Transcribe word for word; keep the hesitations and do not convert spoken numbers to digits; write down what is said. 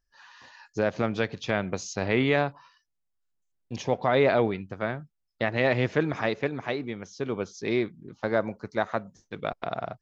زي افلام جاكي تشان، بس هي مش واقعيه قوي، انت فاهم؟ يعني هي هي فيلم حقيقي، فيلم حقيقي بيمثله، بس ايه، فجاه ممكن تلاقي حد بقى